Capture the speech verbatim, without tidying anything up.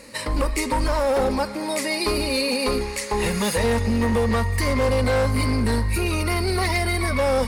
Notibunaamak movie Hema reyaknu bamatte marena hinda hinen meherena ba